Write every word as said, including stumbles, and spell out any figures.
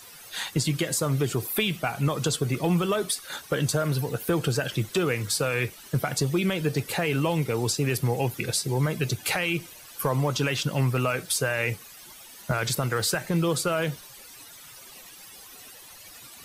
is you get some visual feedback, not just with the envelopes, but in terms of what the filter is actually doing. So in fact, if we make the decay longer, we'll see this more obvious. So we'll make the decay for our modulation envelope, say, uh, just under a second or so.